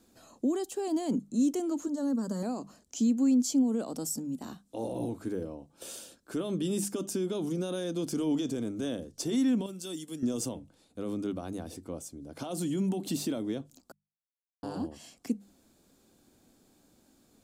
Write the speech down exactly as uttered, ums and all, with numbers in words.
올해 초에는 이 등급 훈장을 받아요. 귀부인 칭호를 얻었습니다. 어, 그래요. 그럼 미니스커트가 우리나라에도 들어오게 되는데 제일 먼저 입은 여성 여러분들 많이 아실 것 같습니다. 가수 윤복희 씨라고요? 어. 그